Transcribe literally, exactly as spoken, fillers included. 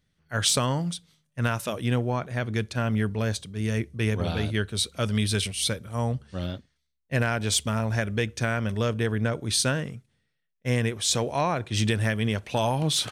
our songs. And I thought, you know what, have a good time. You're blessed to be a, be able right. to be here because other musicians are sitting at home. Right. And I just smiled, had a big time, and loved every note we sang. And it was so odd because you didn't have any applause